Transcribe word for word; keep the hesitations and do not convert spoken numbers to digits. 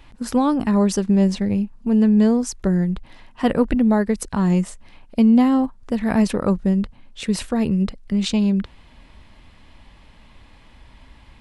Those long hours of misery, when the mills burned, had opened Margaret's eyes, and now that her eyes were opened, she was frightened and ashamed.